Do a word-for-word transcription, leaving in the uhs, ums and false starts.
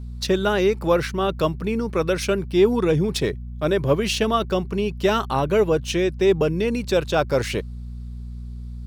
છેલ્લાં એક વર્ષમાં કંપનીનું પ્રદર્શન કેવું રહ્યું છે અને ભવિષ્યમાં કંપની ક્યાં આગળ વધશે તે બંનેની ચર્ચા કરશે.